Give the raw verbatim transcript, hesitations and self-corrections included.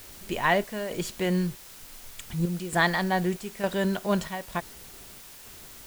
wie Alke. Ich bin Human Design Analytikerin und Heilpraktikerin.